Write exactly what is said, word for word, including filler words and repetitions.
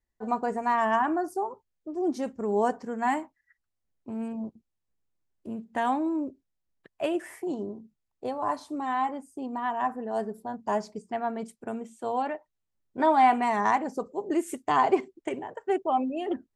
alguma coisa na Amazon de um dia para o outro, né? Hum, então, enfim, eu acho uma área assim, maravilhosa, fantástica, extremamente promissora. Não é a minha área, eu sou publicitária, não tem nada a ver comigo.